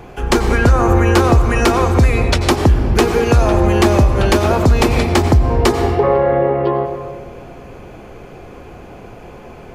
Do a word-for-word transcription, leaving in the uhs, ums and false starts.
Baby, love me, love me, love me. Baby, love me, love me, love me.